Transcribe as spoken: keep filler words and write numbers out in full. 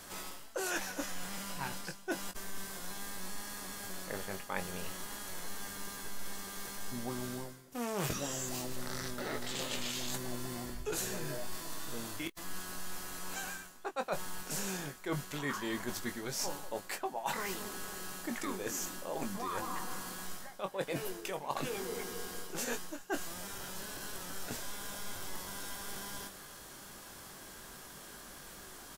Hat. Whoever's gonna find me. Completely inconspicuous. Oh, come on. I could do this. Oh dear. Oh, in. Come on.